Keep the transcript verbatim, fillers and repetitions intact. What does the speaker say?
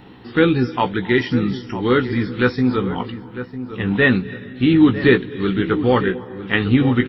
fulfilled his obligations towards these blessings or not. And then he who did will be rewarded, and he who